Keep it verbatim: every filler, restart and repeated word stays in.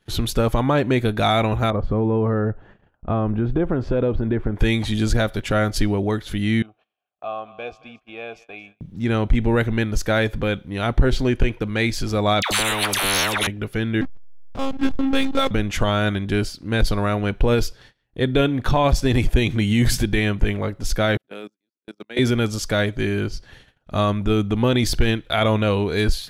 some stuff. I might make a guide on how to solo her. Um, just different setups and different things. You just have to try and see what works for you. Um, best D P S, they, you know, people recommend the Scythe, but you know, I personally think the Mace is a lot better with the Organic Defender. Um, just some things I've been trying and just messing around with. Plus, it doesn't cost anything to use the damn thing like the Scythe does. As amazing as the Scythe is, um, the the money spent, I don't know. It's